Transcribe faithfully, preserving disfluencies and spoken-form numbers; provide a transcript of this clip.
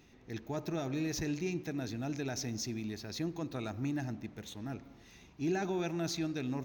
El cuatro de abril es el Día Internacional de la Sensibilización contra las Minas Antipersonal y la Gobernación del Norte